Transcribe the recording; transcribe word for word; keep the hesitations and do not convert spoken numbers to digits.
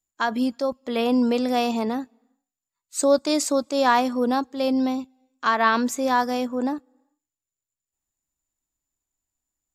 अभी तो प्लेन मिल गए हैं ना। सोते सोते आए हो ना प्लेन में, आराम से आ गए हो ना।